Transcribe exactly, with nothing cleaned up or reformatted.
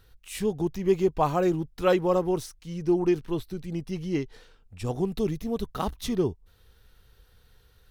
উচ্চ গতিবেগে পাহাড়ের উৎরাই বরাবর স্কি দৌড়ের প্রস্তুতি নিতে গিয়ে জগন তো রীতিমতো কাঁপছিল।